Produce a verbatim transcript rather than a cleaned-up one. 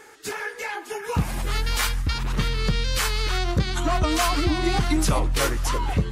Talk dirty to me.